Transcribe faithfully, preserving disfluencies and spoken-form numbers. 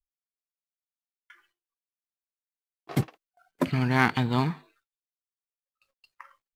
Ahora a dos.